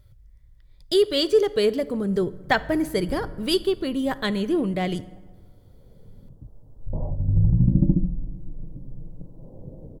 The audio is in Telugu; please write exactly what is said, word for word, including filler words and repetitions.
ఈ పేజీల పేర్లకు ముందు తప్పనిసరిగా వికీపీడియా అనేది ఉండాలి.